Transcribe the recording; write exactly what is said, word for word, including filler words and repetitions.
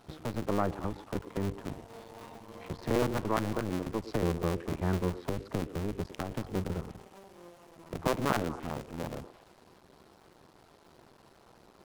This was at the lighthouse, Foot came to. She sailed like one of the little sailboat we handled so skillfully despite us being alone. We fought miles now together.